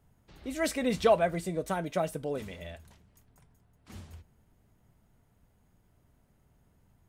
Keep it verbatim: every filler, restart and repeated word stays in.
He's risking his job every single time he tries to bully me here.